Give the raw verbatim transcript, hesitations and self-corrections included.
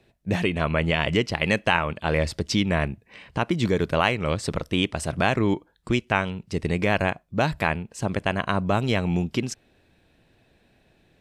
Dari namanya aja Chinatown alias pecinan. Tapi juga rute lain loh seperti Pasar Baru, Kuitang, Jatinegara, bahkan sampai Tanah Abang yang mungkin